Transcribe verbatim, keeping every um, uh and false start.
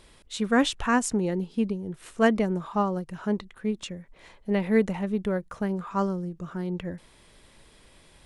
She rushed past me unheeding and fled down the hall like a hunted creature, and I heard the heavy door clang hollowly behind her.